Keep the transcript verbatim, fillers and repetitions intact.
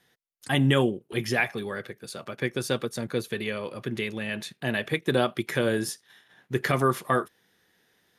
I know exactly where I picked this up. I picked this up at Suncoast Video up in Dadeland, and I picked it up because the cover art